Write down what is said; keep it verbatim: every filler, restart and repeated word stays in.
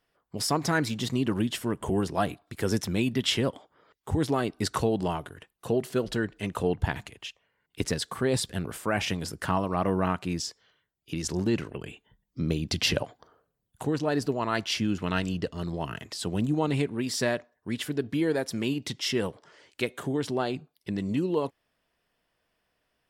Well, sometimes you just need to reach for a Coors Light because it's made to chill. Coors Light is cold lagered, cold filtered, and cold packaged. It's as crisp and refreshing as the Colorado Rockies. It is literally made to chill. Coors Light is the one I choose when I need to unwind. So when you want to hit reset, reach for the beer that's made to chill. Get Coors Light in the new look